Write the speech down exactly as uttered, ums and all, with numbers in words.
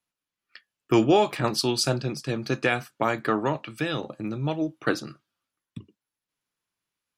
The War Council sentenced him to death by garrote vil in the model prison.